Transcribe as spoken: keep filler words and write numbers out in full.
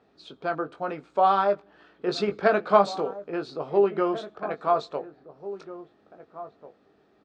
September twenty-fifth. Is he Pentecostal? Is the Holy Ghost Pentecostal?